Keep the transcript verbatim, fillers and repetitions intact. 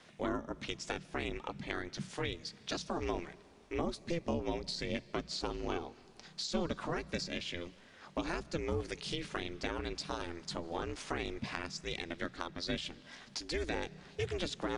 where it repeats that frame appearing to freeze, just for a moment. Most people won't see it, but some will. So to correct this issue, we'll have to move the keyframe down in time to one frame past the end of your composition. To do that, you can just grab